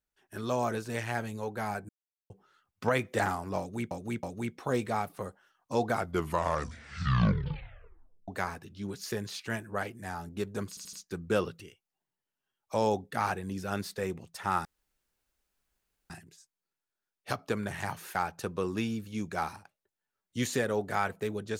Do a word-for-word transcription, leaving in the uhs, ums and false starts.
And Lord, as they're having, oh God, breakdown, Lord, we, we, we pray, God, for, oh God, divine, oh God, that you would send strength right now and give them stability. Oh God, in these unstable times, help them to have God, to believe you, God. You said, oh God, if they would just